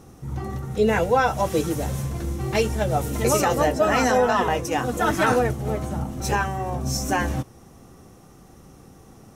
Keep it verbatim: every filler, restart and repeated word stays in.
因为我我袂翕啊，啊伊看到，你晓得，哪一场跟我来讲？我照相我也不会照。枪山。